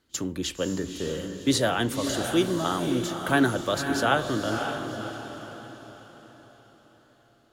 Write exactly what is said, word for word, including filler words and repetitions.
schon gesprendet, äh, bis er einfach zufrieden war und keiner hat was gesagt und dann